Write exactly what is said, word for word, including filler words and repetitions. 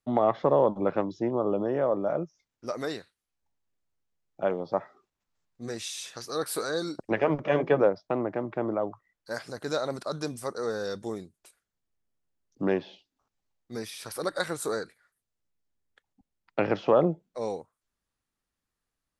هم عشرة ولا خمسين ولا مية ولا ألف؟ لا، مية. أيوة صح. مش هسألك سؤال. احنا كام كام كده؟ استنى، كام كام الأول؟ احنا كده انا متقدم بفرق آه، بوينت. ماشي. مش هسألك اخر سؤال. آخر سؤال. اه.